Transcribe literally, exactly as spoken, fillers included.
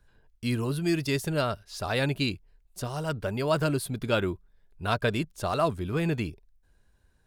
ఈరోజు మీరు చేసిన సాయానికి చాలా ధన్యవాదాలు స్మిత్ గారూ. నాకది చాలా విలువైనది!